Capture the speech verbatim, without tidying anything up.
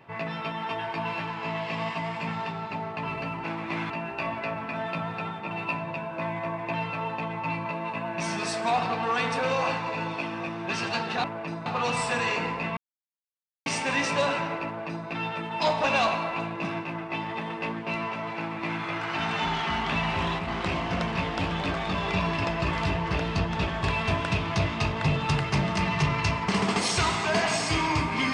This is Sparkle Marine Tour. This is the capital city. Easter, Easter, open up.